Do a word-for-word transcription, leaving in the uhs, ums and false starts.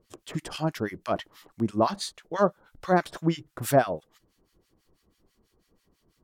too tawdry, but we lost, or perhaps we fell.